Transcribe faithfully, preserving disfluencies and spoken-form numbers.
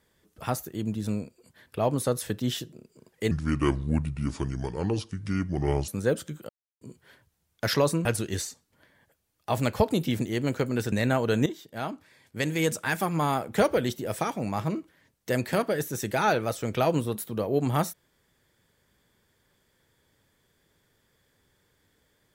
hast eben diesen Glaubenssatz für dich. Entweder wurde dir von jemand anders gegeben oder hast du selbst ge- erschlossen, also ist. Auf einer kognitiven Ebene könnte man das Nenner oder nicht, ja. Wenn wir jetzt einfach mal körperlich die Erfahrung machen, deinem Körper ist es egal, was für einen Glaubenssatz du da oben hast.